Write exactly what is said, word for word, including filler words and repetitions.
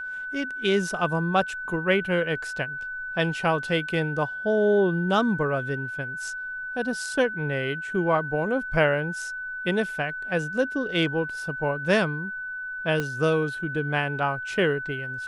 it is of a much greater extent, and shall take in the whole number of infants at a certain age who are born of parents, in effect, as little able to support them as those who demand our charity and